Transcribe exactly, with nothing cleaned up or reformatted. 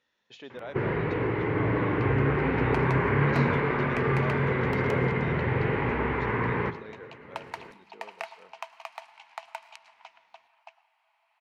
history that I've fallen into is probably years later uh, between the two of us. So.